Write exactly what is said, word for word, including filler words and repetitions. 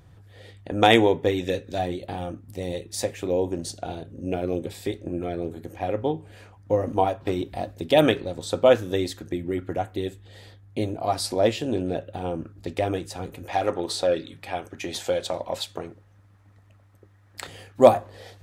It may well be that they um, their sexual organs are no longer fit and no longer compatible, or it might be at the gamete level. So both of these could be reproductive in isolation, in that um, the gametes aren't compatible, so you can't produce fertile offspring. Right,